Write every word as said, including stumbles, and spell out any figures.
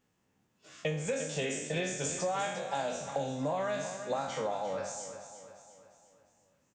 In this case, it is described as ulnaris lateralis.